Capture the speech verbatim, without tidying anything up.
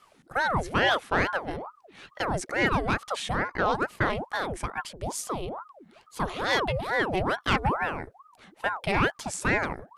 Granny was very fond of him. It was Granny left to show all the fine things that were to be seen. So hand in hand they went everywhere, from garret to cellar,